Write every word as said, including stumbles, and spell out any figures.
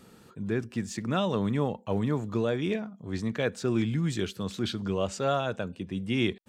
дает какие-то сигналы, у него, а у него в голове возникает целая иллюзия, что он слышит голоса, там какие-то идеи.